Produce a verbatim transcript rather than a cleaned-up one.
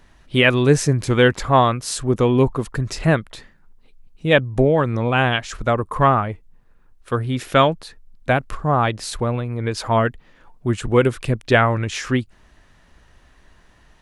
He had listened to their taunts with a look of contempt. He had borne the lash without a cry, for he felt that pride swelling in his heart which would have kept down a shriek.